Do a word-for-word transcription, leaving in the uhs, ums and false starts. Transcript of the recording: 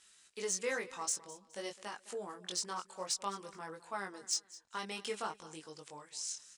It is very possible that if that form does not correspond with my requirements, I may give up a legal divorce.